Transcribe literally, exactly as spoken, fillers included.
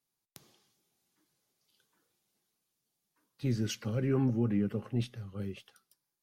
Dieses Stadium wurde jedoch nicht erreicht.